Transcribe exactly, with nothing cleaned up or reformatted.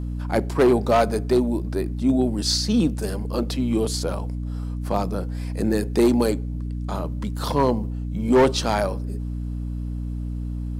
I pray, oh God, that they will, that you will receive them unto yourself, Father, and that they might uh, become your child